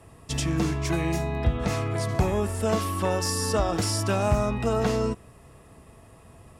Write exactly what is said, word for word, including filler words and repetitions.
To drink as both of us are stumbling.